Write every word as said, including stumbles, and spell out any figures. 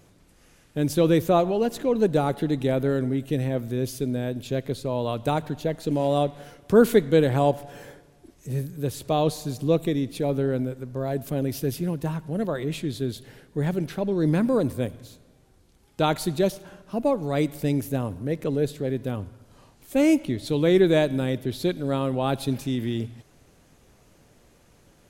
And so they thought, well, let's go to the doctor together and we can have this and that and check us all out. Doctor checks them all out. Perfect bit of help. The spouses look at each other and the, the bride finally says, you know, Doc, one of our issues is we're having trouble remembering things. Doc suggests, how about write things down? Make a list, write it down. Thank you. So later that night, they're sitting around watching T V.